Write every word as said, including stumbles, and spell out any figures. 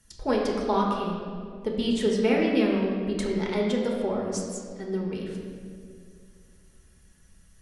Point to Claw Caye. The beach was very narrow between the edge of the forests and the reef.